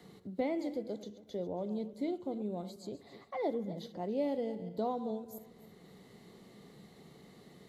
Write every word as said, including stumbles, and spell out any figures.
Będzie to dotyczyło nie tylko miłości, ale również kariery, domu,